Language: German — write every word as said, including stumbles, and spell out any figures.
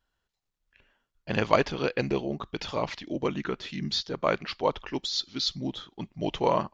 Eine weitere Änderung betraf die Oberligateams der beiden Sportclubs Wismut und Motor